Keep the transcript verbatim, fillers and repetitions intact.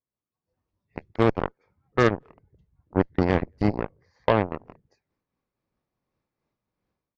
He got early with the idea of farming it.